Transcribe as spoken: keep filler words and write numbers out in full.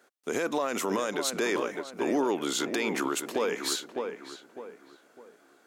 The headlines remind us daily the world is a dangerous place.